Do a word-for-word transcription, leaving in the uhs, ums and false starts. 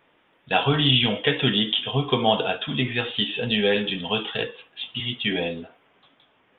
La religion catholique recommande à tous l'exercice annuel d'une retraite spirituelle.